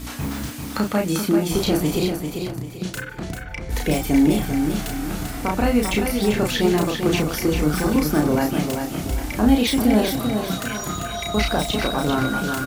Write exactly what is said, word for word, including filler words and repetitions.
Попадись мне сейчас, затерял, затерял, затерял. В пятен метр, поправив чуть съехавший на бок пучок светлых волос на голове, она решительно раскрыла шкафчика под ванной.